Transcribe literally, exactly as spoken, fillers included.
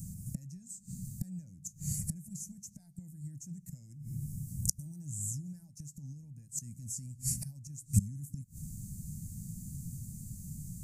edges, and nodes. And if we switch back over here to the code, I'm going to zoom out just a little bit so you can see how just beautifully